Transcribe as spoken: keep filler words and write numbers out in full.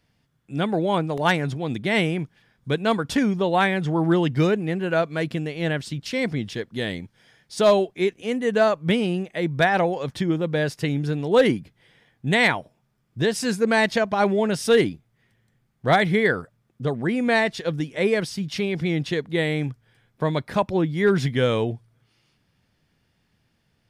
number one, the Lions won the game, but number two, the Lions were really good and ended up making the N F C Championship game. So it ended up being a battle of two of the best teams in the league. Now, this is the matchup I want to see. Right here, the rematch of the A F C Championship game from a couple of years ago.